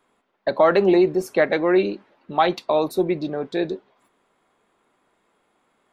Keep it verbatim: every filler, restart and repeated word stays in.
Accordingly, this category might also be denoted